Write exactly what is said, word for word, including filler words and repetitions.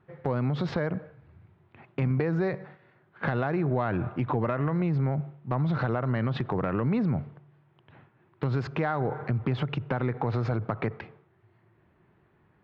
podemos hacer, en vez de jalar igual y cobrar lo mismo, vamos a jalar menos y cobrar lo mismo. Entonces, ¿qué hago? Empiezo a quitarle cosas al paquete.